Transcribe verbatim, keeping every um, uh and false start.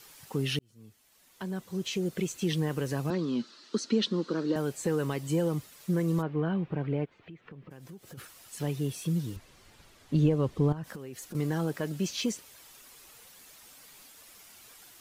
такой жизни. Она получила престижное образование, успешно управляла целым отделом, но не могла управлять списком продуктов своей семьи. Ева плакала и вспоминала, как бесчисленно